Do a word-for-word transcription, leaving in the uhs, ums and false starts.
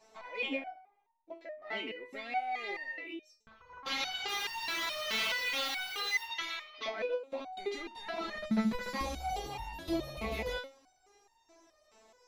Hey, my new face! Why the fuck did you do it?